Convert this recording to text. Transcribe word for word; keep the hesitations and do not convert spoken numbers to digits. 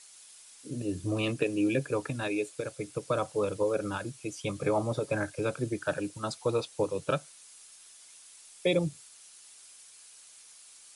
Es muy entendible, creo que nadie es perfecto para poder gobernar y que siempre vamos a tener que sacrificar algunas cosas por otras, pero